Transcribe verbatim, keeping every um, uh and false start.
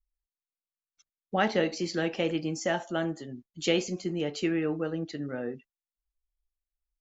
Whiteoaks is located in South London, adjacent to the arterial Wellington Road.